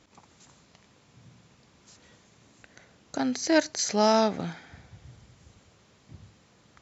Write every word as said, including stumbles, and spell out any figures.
концерт славы